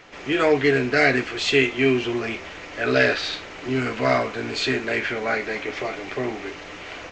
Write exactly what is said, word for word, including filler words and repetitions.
You don't get indicted for shit usually unless you're involved in the shit and they feel like they can fucking prove it.